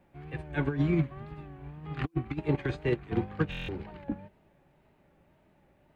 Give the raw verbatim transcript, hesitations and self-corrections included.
if ever you would be interested in purchasing one.